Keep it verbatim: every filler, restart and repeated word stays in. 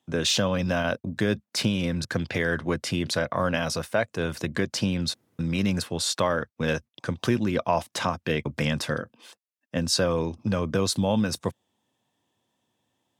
the showing that good teams compared with teams that aren't as effective, the good teams meetings will start with completely off-topic banter. And so, you know, those moments before